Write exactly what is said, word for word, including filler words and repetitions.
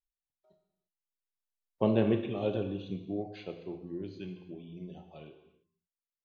Von der mittelalterlichen Burg Châteauvieux sind Ruinen erhalten.